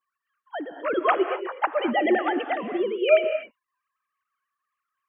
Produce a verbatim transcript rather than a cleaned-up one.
அந்த கொடுவாவிக்கு சட்டப்படி தண்டனை வாங்கி தர முடியலையே.